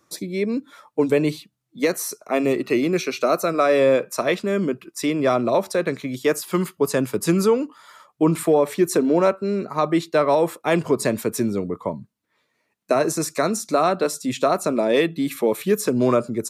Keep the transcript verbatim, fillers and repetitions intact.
ausgegeben. Und wenn ich jetzt eine italienische Staatsanleihe zeichne mit zehn Jahren Laufzeit, dann kriege ich jetzt fünf Prozent Verzinsung. Und vor vierzehn Monaten habe ich darauf ein Prozent Verzinsung bekommen. Da ist es ganz klar, dass die Staatsanleihe, die ich vor vierzehn Monaten gezeichnet